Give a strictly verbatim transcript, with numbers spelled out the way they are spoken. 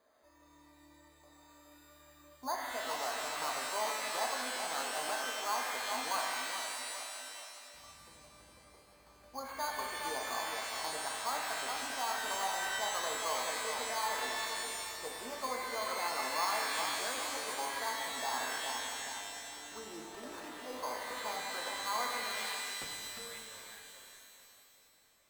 Let's take a look at how the Volt revolutionary electric drive system works. We'll start with the vehicle, and at the heart of the two thousand eleven Chevrolet Volt is a battery. The vehicle is built around a large and very capable traction battery. We use D C cables to transfer the power from the